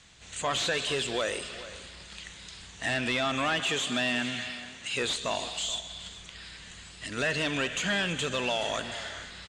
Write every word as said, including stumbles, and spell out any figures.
forsake his way, and the unrighteous man his thoughts. And let him return to the Lord,